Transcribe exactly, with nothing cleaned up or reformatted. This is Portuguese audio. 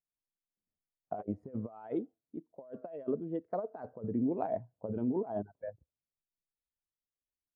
Aí você vai e corta ela do jeito que ela tá, quadrangular, quadrangular na peça.